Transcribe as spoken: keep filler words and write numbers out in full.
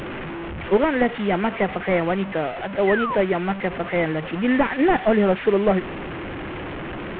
orang lelaki yang makan pakaian wanita atau wanita yang makan pakaian lelaki dilaknat oleh Rasulullah